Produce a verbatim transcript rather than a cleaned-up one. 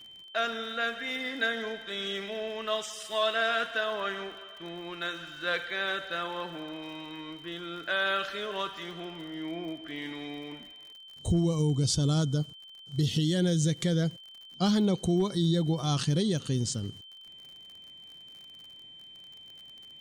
الذين يقيمون الصلاة ويؤتون الزكاة وهم بالآخرة هم يوقنون كوا أوغا صلاة بحيانا زكاة أهنا كوا إيجو آخر يقينسا